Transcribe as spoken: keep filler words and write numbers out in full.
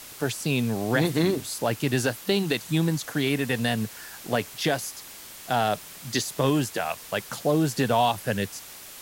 foreseen refuse. Mm-hmm. Like it is a thing that humans created and then like just uh, disposed of, like closed it off, and it's